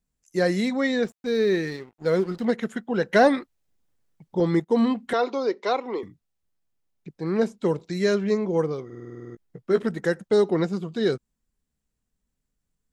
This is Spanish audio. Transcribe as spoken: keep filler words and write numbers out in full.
Y ahí, güey, este, la última vez que fui a Culiacán, comí como un caldo de carne, que tenía unas tortillas bien gordas, güey. ¿Me puedes platicar qué pedo con esas tortillas?